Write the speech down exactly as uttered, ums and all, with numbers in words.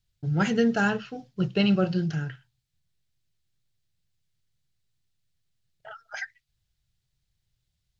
واحد انت عارفه والتاني برضو انت عارفه.